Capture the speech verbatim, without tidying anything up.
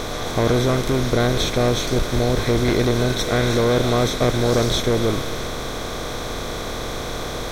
Horizontal branch stars with more heavy elements and lower mass are more unstable.